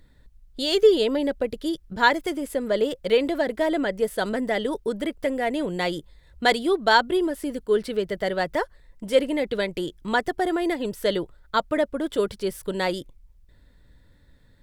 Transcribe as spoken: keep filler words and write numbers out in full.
ఏది ఏమైనప్పటికీ, భారతదేశం వలె, రెండు వర్గాల మధ్య సంబంధాలు ఉద్రిక్తంగానే ఉన్నాయి మరియు బాబ్రీ మసీదు కూల్చివేత తర్వాత జరిగినటువంటి మతపరమైన హింసలు అప్పుడప్పుడు చోటుచేసుకున్నాయి.